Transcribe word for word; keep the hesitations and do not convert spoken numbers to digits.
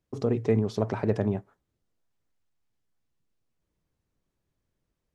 طريق تاني يوصلك لحاجه تانيه.